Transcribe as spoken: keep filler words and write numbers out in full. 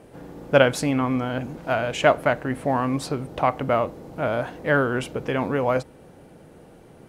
that I've seen on the uh, Shout Factory forums have talked about uh, errors, but they don't realize